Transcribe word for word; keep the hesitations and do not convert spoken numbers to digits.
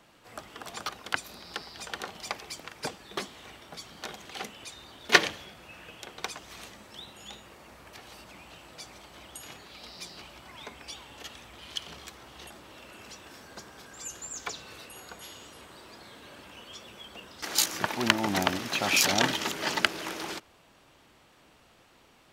Płynie ona i czasie.